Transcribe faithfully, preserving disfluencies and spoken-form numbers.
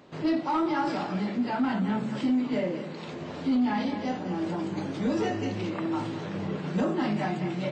그 방향이 진짜 많냐 힘들게 그냥 이게 그냥 요새 때에 막 너무 많이 가는데